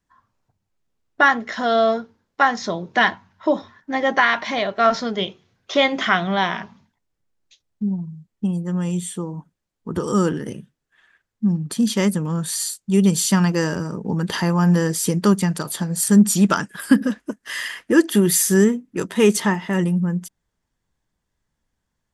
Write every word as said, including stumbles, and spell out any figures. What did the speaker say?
半颗半熟蛋，嚯，那个搭配我告诉你，天堂啦！嗯，听你这么一说，我都饿了嘞。嗯，听起来怎么有点像那个我们台湾的咸豆浆早餐升级版，有主食，有配菜，还有灵魂。